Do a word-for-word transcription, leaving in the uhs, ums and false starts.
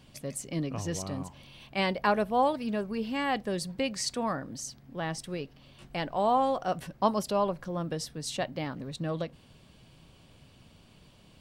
that's in existence. Oh, wow. And out of all of, you know, we had those big storms last week, and all of, almost all of Columbus was shut down. There was no, like,